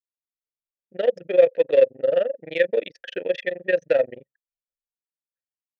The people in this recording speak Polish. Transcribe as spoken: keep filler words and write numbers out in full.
Noc była pogodna, niebo iskrzyło się gwiazdami.